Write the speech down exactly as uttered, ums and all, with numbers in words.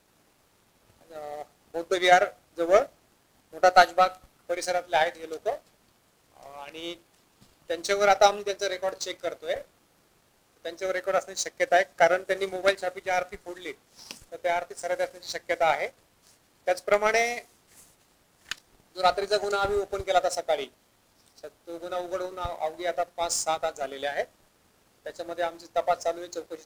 बौद्ध विहार जवळ मोठा ताजबाग परिसरातले आहेत हे लोक, आणि त्यांच्यावर आता आम्ही त्यांचा रेकॉर्ड चेक करतोय. त्यांच्यावर रेकॉर्ड असण्याची शक्यता आहे, कारण त्यांनी मोबाईल छापीची आरती फोडली तर त्या आरती सरत असण्याची शक्यता आहे. त्याचप्रमाणे जो रात्रीचा गुन्हा आम्ही ओपन केला होता सकाळी, तो गुन्हा उघड होऊन अवघी आता पाच सहा तास झालेले आहेत. त्याच्यामध्ये आमची तपास चालू आहे, चौकशी